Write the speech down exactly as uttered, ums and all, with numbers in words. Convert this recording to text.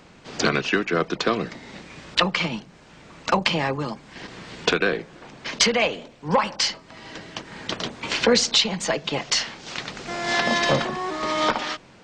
And it's your job to tell her. Okay. Okay, I will. Today? Today. Right. First chance I get.